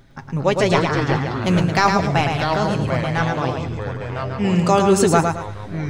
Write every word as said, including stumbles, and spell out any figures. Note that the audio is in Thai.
หนูก็จะอยากอย่างหนึ่งเก้าหกแปดก็เห็นคนแนะนำบ่อยก็รู้สึกว่า